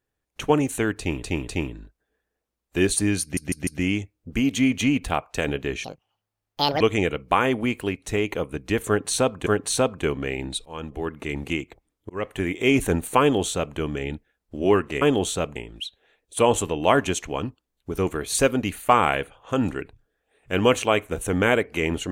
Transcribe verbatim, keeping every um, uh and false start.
twenty thirteen. This is the, the, the B G G Top ten Edition. And we're looking at a bi-weekly take of the different sub different subdomains on BoardGameGeek. We're up to the eighth and final subdomain, Wargame. Final subgames. It's also the largest one, with over seventy-five hundred. And much like the thematic games from